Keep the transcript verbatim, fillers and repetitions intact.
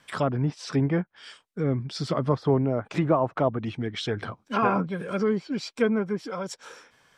gerade nichts trinke. Ähm, es ist einfach so eine Kriegeraufgabe, die ich mir gestellt habe. Ah, okay. Also ich, ich kenne dich als